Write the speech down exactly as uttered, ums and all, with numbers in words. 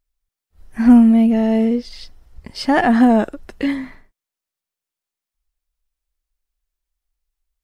Oh my gosh. Shut up.